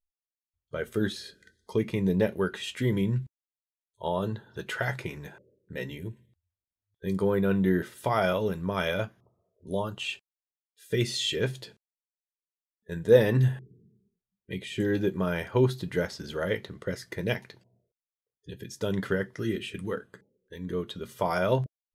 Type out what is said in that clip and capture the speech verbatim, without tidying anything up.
by first clicking the network streaming on the tracking menu, then going under File in Maya, launch FaceShift, and then make sure that my host address is right and press Connect. If it's done correctly, it should work. Then go to the File,